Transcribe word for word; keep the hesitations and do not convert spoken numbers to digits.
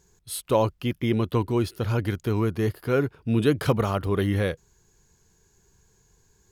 Stock کی قیمتوں کو اس طرح گرتے ہوئے دیکھ کر مجھے گھبراہٹ ہو رہی ہے۔